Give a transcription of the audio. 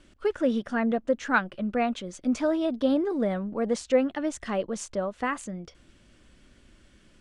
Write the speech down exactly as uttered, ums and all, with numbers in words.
Quickly he climbed up the trunk and branches until he had gained the limb where the string of his kite was still fastened.